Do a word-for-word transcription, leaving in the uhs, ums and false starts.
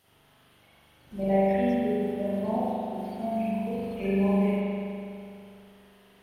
Mais la crise de dépendance au sein du couple est mauvaise.